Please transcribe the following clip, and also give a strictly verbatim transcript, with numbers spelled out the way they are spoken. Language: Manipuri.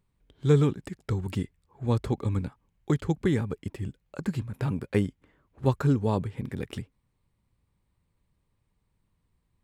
ꯂꯂꯣꯟ-ꯏꯇꯤꯛ ꯇꯧꯕꯒꯤ ꯋꯥꯊꯣꯛ ꯑꯃꯅ ꯑꯣꯏꯊꯣꯛꯄ ꯌꯥꯕ ꯏꯊꯤꯜ ꯑꯗꯨꯒꯤ ꯃꯇꯥꯡꯗ ꯑꯩ ꯋꯥꯈꯜ ꯋꯥꯕ ꯍꯦꯟꯒꯠꯂꯛꯂꯤ ꯫